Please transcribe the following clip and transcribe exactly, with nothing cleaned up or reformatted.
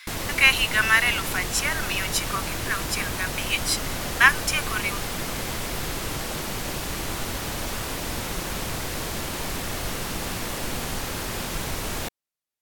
Kaka e higa mar eluf achiel mia ochiko gi prauchiel gabich, bang' tieko riwruok